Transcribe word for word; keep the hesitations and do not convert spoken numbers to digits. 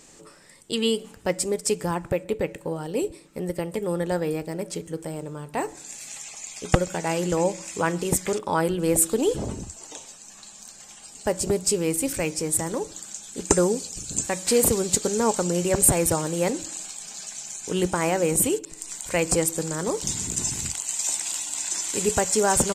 ఇవి పచ్చిమిర్చి ఘాటు పెట్టి పెట్టుకోవాలి, ఎందుకంటే నూనెలో వేయగానే చిట్లుతాయి అన్నమాట. ఇప్పుడు కడాయిలో వన్ టీ స్పూన్ ఆయిల్ వేసుకుని పచ్చిమిర్చి వేసి ఫ్రై చేశాను. ఇప్పుడు కట్ చేసి ఉంచుకున్న ఒక మీడియం సైజ్ ఆనియన్, ఉల్లిపాయ వేసి ఫ్రై చేస్తున్నాను. ఇది పచ్చి వాసన